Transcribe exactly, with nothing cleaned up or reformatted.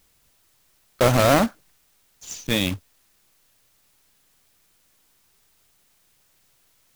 Aham. Sim.